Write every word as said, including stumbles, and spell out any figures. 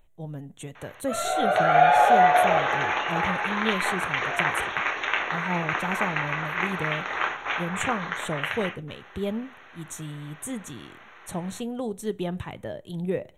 我们觉得最适合现在的儿童音乐市场的教材，然后加上我们美丽的原创手绘的美编，以及自己重新录制编排的音乐，